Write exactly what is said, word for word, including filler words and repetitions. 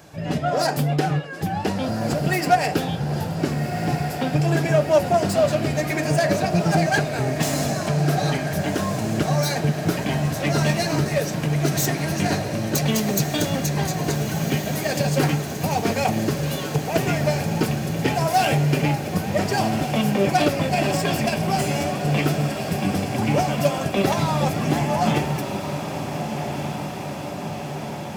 So please, man, put a little bit of more funk so we can give it a second. Second, second. All right. So now again on this, we're going to shake it that. Let me get that right. Oh my God. How do you, man? You're not running. Good job. You better, you better seriously got to run. Well done. Oh,